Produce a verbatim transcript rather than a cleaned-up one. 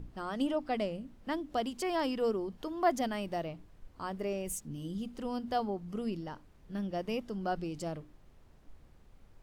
ನಾನಿರೋ ಕಡೆ ನಂಗ್ ಪರಿಚಯ ಇರೋರು ತುಂಬಾ ಜನ ಇದಾರೆ, ಆದ್ರೆ ಸ್ನೇಹಿತ್ರು ಅಂತ ಒಬ್ರೂ ಇಲ್ಲ. ನಂಗದೇ ತುಂಬಾ ಬೇಜಾರು.